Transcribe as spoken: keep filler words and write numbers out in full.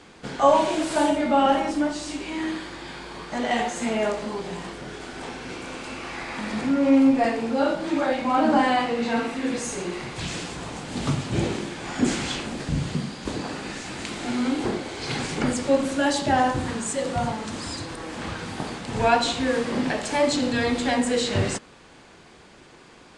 Open the front of your body as much as you can. And exhale, pull back. Mm-hmm. Then look to where you want to land and jump through the seat. Mm-hmm. Let's pull the flesh back and sit bones. Watch your attention during transitions.